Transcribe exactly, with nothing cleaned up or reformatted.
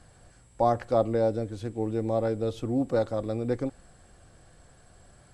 पाठ कर लिया जां किसी कोल जे महाराज दा स्वरूप है कर लैंदे। लेकिन